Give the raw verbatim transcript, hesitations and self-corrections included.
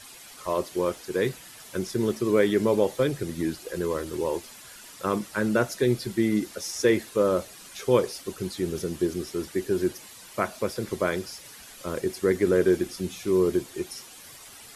cards work today, and similar to the way your mobile phone can be used anywhere in the world. Um, and that's going to be a safer choice for consumers and businesses because it's backed by central banks, uh, it's regulated, it's insured, it, it's